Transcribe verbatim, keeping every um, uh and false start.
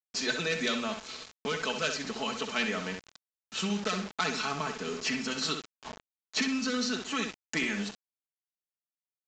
是安尼念啦，我搞不太清楚，后来就拍念的。苏丹艾哈迈德清真寺，清真寺最典